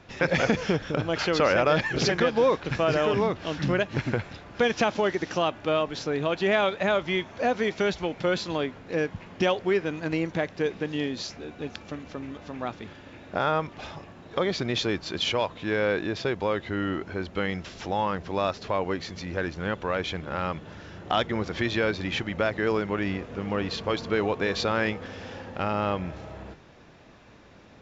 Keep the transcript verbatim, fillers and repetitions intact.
I'll make sure Sorry, Addo. It was a good look. The photo good look. On, on Twitter. Been a tough week at the club, uh, obviously, Hodgie. How, how have you, how have you first of all, personally uh, dealt with and, and the impact of the news from from from Ruffy? Um, I guess initially it's a shock. Yeah, you see a bloke who has been flying for the last twelve weeks since he had his knee operation, um, arguing with the physios that he should be back earlier than what he than what he's supposed to be, or what they're saying. Um,